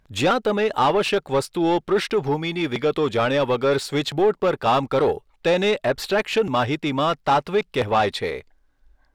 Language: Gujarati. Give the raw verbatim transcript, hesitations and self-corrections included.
જ્યાં તમે આવશ્યક વસ્તુઓ પૃષ્ઠભૂમિની વિગતો જાણ્યા વગર સ્વિચબોર્ડ પર કામ કરો તેને એબ્સ્ટ્રેક્શન માહિતીમાં તાત્વિક કહેવાય છે.